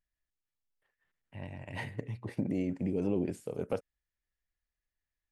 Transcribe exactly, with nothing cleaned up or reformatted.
Eh, e quindi ti dico solo questo per